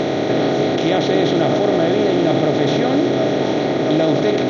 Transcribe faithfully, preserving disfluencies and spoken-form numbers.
que hace eso una forma de vida y una profesión, la UTEC